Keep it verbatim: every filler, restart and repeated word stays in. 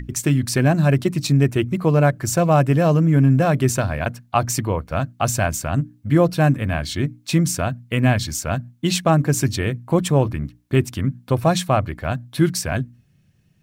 Endekste yükselen hareket içinde teknik olarak kısa vadeli alım yönünde AgeSA Hayat, Aksigorta, Aselsan, Biotrend Enerji, Çimsa, Enerjisa, İş Bankası C, Koç Holding, Petkim, Tofaş Fabrika, Türksel,